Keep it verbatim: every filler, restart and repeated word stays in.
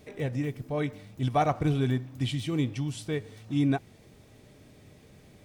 e a dire che poi il V A R ha preso delle decisioni giuste in